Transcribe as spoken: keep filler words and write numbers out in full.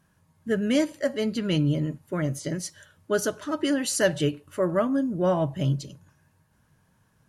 The myth of Endymion, for instance, was a popular subject for Roman wall painting.